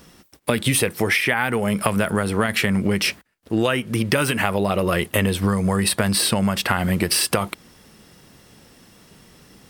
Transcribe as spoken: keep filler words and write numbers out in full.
like you said, foreshadowing of that resurrection, which light, he doesn't have a lot of light in his room where he spends so much time and gets stuck